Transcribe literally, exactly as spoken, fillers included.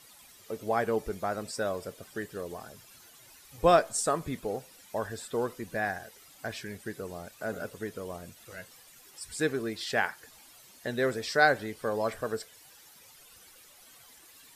like wide open by themselves at the free throw line. But some people are historically bad at shooting free throw line at, at the free throw line. Correct. Specifically Shaq. And there was a strategy for a large part of his